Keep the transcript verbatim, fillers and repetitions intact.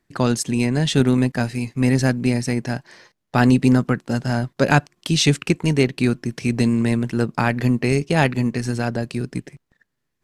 Calls लिए ना शुरू में काफ़ी, मेरे साथ भी ऐसा ही था। पानी पीना पड़ता था। पर आपकी शिफ्ट कितनी देर की होती थी दिन में, मतलब आठ घंटे या आठ घंटे से ज़्यादा की होती थी?